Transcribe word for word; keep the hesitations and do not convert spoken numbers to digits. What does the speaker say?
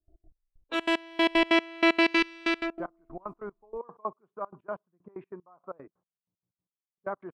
Chapters one through four focused on justification by faith. Chapters